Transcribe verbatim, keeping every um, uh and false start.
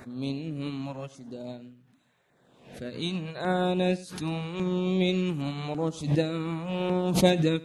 منهم رشدا فإن آنستم منهم رشدا فادفعوا